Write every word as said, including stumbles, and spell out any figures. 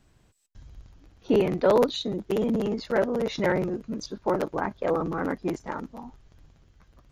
He indulged in Viennese revolutionary movements before the Black-Yellow monarchy's downfall.